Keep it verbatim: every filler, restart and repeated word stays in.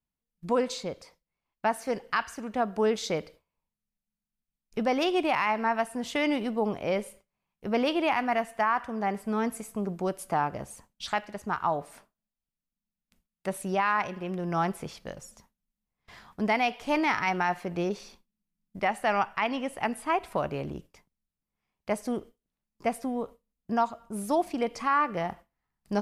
Bullshit. Was für ein absoluter Bullshit. Überlege dir einmal, was eine schöne Übung ist. Überlege dir einmal das Datum deines neunzigsten Geburtstages. Schreib dir das mal auf. Das Jahr, in dem du neunzig wirst. Und dann erkenne einmal für dich, dass da noch einiges an Zeit vor dir liegt. Dass du, dass du noch so viele Tage, noch